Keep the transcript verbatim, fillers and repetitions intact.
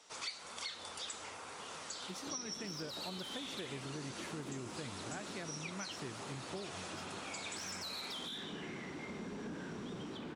This is one of those things that on the face of it is a really trivial thing, but actually had a massive importance.